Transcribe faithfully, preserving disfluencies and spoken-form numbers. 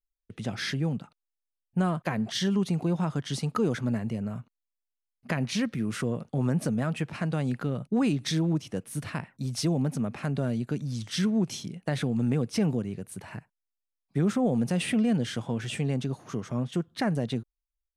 比较适用的。那感知、路径规划和执行各有什么难点呢？感知，比如说我们怎么样去判断一个未知物体的姿态，以及我们怎么判断一个已知物体但是我们没有见过的一个姿态。比如说我们在训练的时候是训练这个护手霜就站在这个